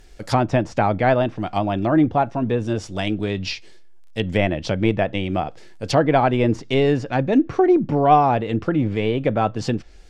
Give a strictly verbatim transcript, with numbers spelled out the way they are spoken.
a content style guideline for my online learning platform business, Language Advantage. So I've made that name up. The target audience is, I've been pretty broad and pretty vague about this.